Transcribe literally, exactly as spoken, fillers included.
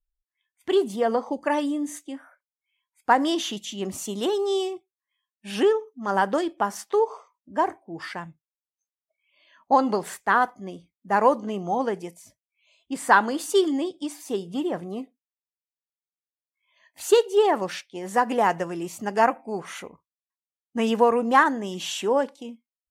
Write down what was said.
В пределах украинских, в помещичьем селении, жил молодой пастух Горкуша. Он был статный, дородный молодец и самый сильный из всей деревни. Все девушки заглядывались на Горкушу, на его румяные щеки,